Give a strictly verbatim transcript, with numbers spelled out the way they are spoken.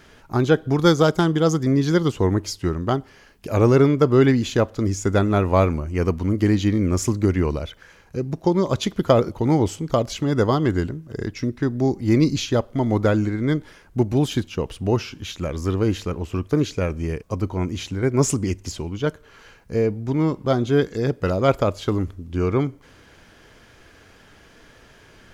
Ancak burada zaten biraz da dinleyicilere de sormak istiyorum ben. Aralarında böyle bir iş yaptığını hissedenler var mı? Ya da bunun geleceğini nasıl görüyorlar? Bu konu açık bir konu olsun, tartışmaya devam edelim. Çünkü bu yeni iş yapma modellerinin bu bullshit jobs, boş işler, zırva işler, osuruktan işler diye adı konan işlere nasıl bir etkisi olacak? Bunu bence hep beraber tartışalım diyorum.